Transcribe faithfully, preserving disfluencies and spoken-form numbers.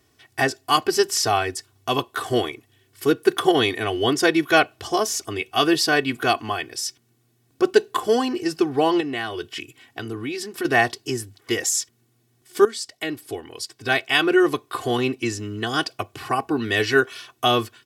as opposite sides of a coin. Flip the coin, and on one side you've got plus, on the other side you've got minus. But the coin is the wrong analogy, and the reason for that is this. First and foremost, the diameter of a coin is not a proper measure of